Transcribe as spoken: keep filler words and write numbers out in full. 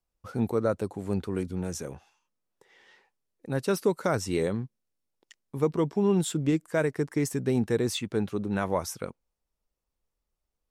încă o dată cuvântul lui Dumnezeu. În această ocazie, vă propun un subiect care cred că este de interes și pentru dumneavoastră.